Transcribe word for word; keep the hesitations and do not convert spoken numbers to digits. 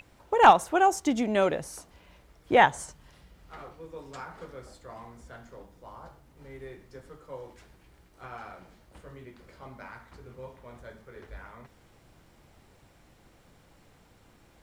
What else? What else did you notice? Yes? Uh, well, the lack of a strong central plot made it difficult uh, for me to come back to the book once I put it down.